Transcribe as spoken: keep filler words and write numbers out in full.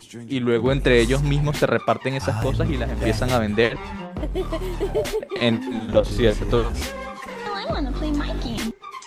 y luego entre ellos mismos se reparten esas cosas y las empiezan a vender en los ciertos